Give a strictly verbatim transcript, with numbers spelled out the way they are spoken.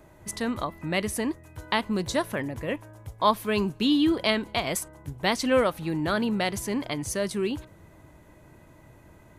System of Medicine at Muzaffarnagar, offering B U M S, Bachelor of Unani Medicine and Surgery,